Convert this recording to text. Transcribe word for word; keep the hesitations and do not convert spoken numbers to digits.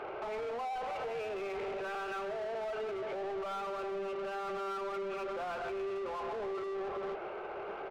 وبالوالدين إحسانا وذي القربى واليتامى والمساكين وقولوا